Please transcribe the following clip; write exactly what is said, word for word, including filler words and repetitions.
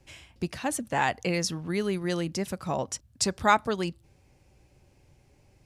Because of that, it is really, really difficult to properly